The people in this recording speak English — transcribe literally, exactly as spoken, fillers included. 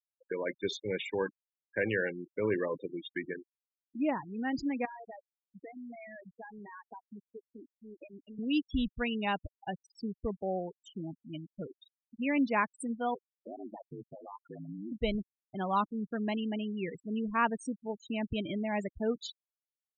I feel like just in a short tenure in Philly, relatively speaking. Yeah, you mentioned a guy that's been there, done that, that consistency, and, and we keep bringing up a Super Bowl champion coach. Here in Jacksonville, what does that do for a locker room? I mean, you've been in a locker room for many, many years. When you have a Super Bowl champion in there as a coach,